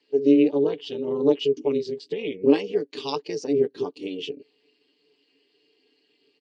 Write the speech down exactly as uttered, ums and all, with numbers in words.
the election or election twenty sixteen. When I hear caucus, I hear Caucasian.